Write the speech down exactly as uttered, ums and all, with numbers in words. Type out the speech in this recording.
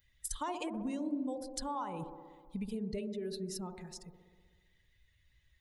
Tie it will not tie. He became dangerously sarcastic.